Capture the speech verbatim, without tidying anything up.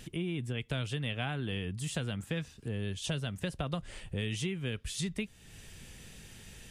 et directeur général euh, du Shazam Fest, euh, Shazam Fest pardon, euh, Gilles Pjitic.